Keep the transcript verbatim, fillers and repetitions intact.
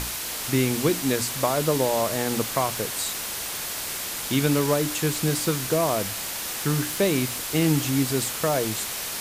being witnessed by the law and the prophets, even the righteousness of God through faith in Jesus Christ